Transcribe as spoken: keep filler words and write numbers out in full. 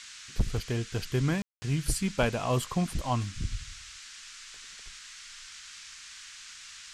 Mit verstellter Stimme rief sie bei der Auskunft an.